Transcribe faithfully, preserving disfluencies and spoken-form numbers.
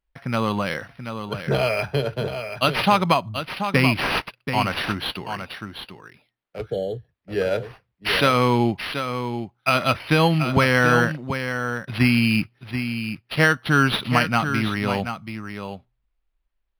another layer. Another layer. let's talk about let's talk based, about based on a true story. On a true story. Okay. Yeah. Yeah. So, so a, a film a, where a film where the the characters, characters might not be real, might not be real,